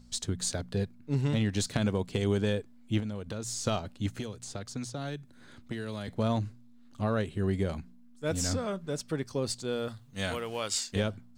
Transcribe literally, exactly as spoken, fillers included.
to accept it, mm-hmm. and you're just kind of okay with it, even though it does suck. You feel it sucks inside, but you're like, well, all right, here we go. That's you know? uh, that's pretty close to yeah. what it was. Yep.